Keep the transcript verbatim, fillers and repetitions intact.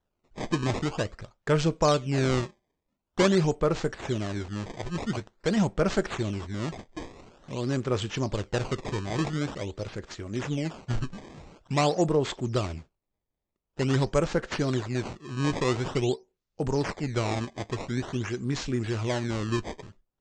Teď na sluchátka. Každopádně ten jeho perfekcionalismus, myslím, že ten jeho perfekcionizmus, ale neviem teraz, či mám povedať perfekcionalizmus alebo perfekcionizmus, mal obrovskú daň. Ten jeho perfekcionizmus vnútoril ze sebou obrovskú daň, a to si myslím, že, myslím, že hlavne ľudský.